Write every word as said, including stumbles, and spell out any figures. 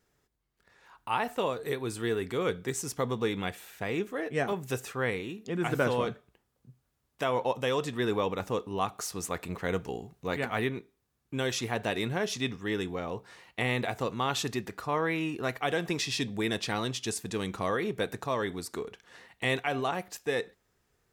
I thought it was really good. This is probably my favourite yeah. of the three. It is the I best one. They were they all did really well, but I thought Lux was like incredible. Like yeah. I didn't know she had that in her. She did really well. And I thought Marsha did the choreo. Like I don't think she should win a challenge just for doing choreo, but the choreo was good. And I liked that